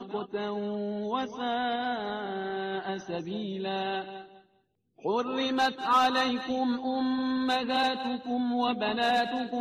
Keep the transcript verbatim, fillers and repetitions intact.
مقتا وساء سبيلا حرمت عليكم أمهاتكم وبناتكم